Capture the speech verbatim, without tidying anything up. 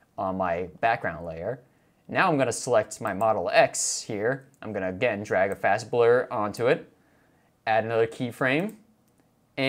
on my background layer. Now I'm going to select my Model X here. I'm going to again drag a fast blur onto it, add another keyframe,